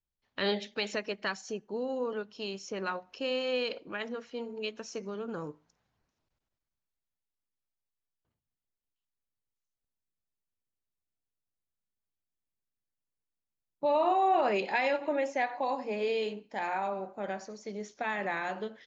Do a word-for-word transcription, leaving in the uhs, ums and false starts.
A gente pensa que tá seguro, que sei lá o quê, mas no fim ninguém tá seguro, não. Foi. Aí eu comecei a correr e tal, o coração se disparado.